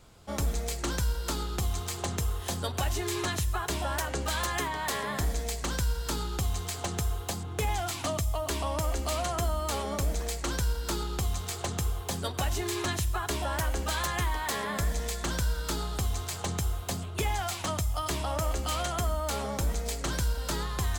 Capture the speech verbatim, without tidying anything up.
Não pode mais parar, parar. Yeah, oh, oh, oh, oh. Não pode mais parar, parar. Yeah, oh, oh, oh, oh.